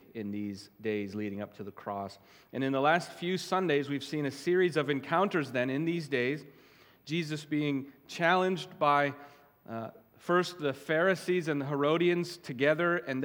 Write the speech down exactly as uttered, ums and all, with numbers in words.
in these days leading up to the cross. And in the last few Sundays, we've seen a series of encounters then in these days, Jesus being challenged by uh, first the Pharisees and the Herodians together, and